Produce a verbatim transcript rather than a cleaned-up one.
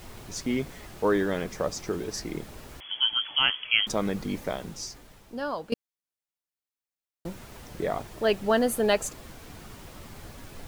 Trubisky, or you're going to trust Trubisky. It's on the defense. No. Yeah. Like, when is the next...